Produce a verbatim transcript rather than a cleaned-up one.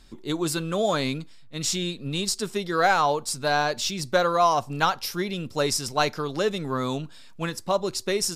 It was annoying, and she needs to figure out that she's better off not treating places like her living room when it's public spaces